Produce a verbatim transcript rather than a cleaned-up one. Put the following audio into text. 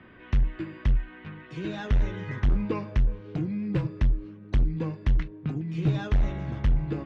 Here when Kumba, Kumba, Kumba, Kumba. Here when